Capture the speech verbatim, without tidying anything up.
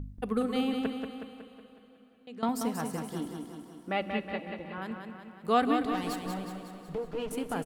प्रभु ने गांव से हासिल की। मैट्रिक का इम्तिहान गवर्नमेंट हाई स्कूल से पास